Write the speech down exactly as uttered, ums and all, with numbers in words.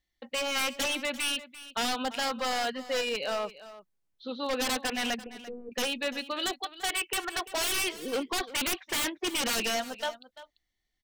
करते हैं कहीं पे भी अ, मतलब अ, जैसे अ, सुसु वगैरह करने लग जाते हैं कहीं पे भी कोई मतलब कुछ तरीके मतलब कोई उनको सिविक सेंस ही नहीं रह गया है मतलब